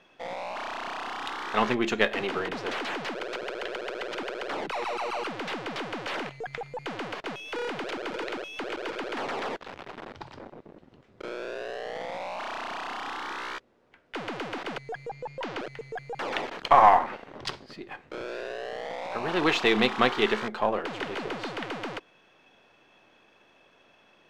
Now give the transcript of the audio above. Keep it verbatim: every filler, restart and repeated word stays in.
I don't think we should get any brains there. Ah, oh, see, I really wish they would make Mikey a different color. It's ridiculous.